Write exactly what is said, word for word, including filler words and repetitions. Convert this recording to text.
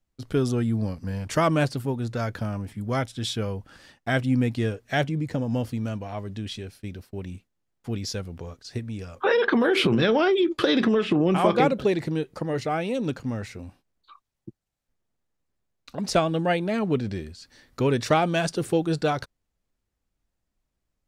pills all you want, man. Try master focus dot com. If you watch the show, after you make your after you become a monthly member, I'll reduce your fee to forty, forty-seven bucks. Hit me up. Play the commercial, man. Why you play the commercial one? I don't got to play the com commercial. I am the commercial. I'm telling them right now what it is. Go to try master focus dot com.